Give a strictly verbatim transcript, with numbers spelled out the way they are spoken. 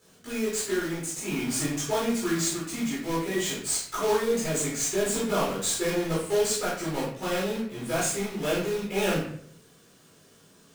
Experienced teams in twenty-three strategic locations. Corient has extensive knowledge spanning the full spectrum of planning, investing, lending, and